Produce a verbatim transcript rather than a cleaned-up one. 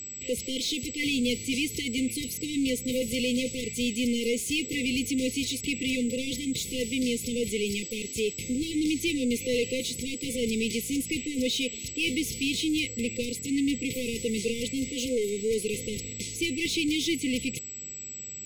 Старшее поколение активисты Одинцовского местного отделения партии «Единая Россия» провели тематический прием граждан в штабе местного отделения партии. Главными темами стали качество оказания медицинской помощи и обеспечение лекарственными препаратами граждан пожилого возраста. Все обращения жителей фиксировали.